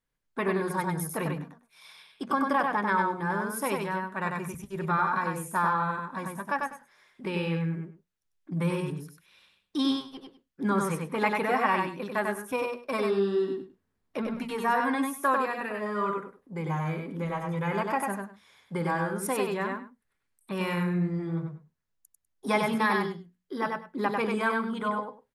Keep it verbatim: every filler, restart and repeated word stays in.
pero en los años treinta. Y contratan a una doncella para que sirva a esta, a esta casa de, de ellos. Y no sé, te la quiero dejar ahí. El caso es que él empieza a haber una historia alrededor de la, de la señora de la casa, de la doncella, eh, y al final la, la peli da un giro